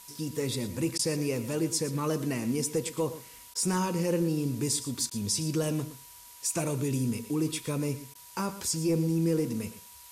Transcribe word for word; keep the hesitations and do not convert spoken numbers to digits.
Zjistíte, že Brixen je velice malebné městečko s nádherným biskupským sídlem, starobylými uličkami a příjemnými lidmi,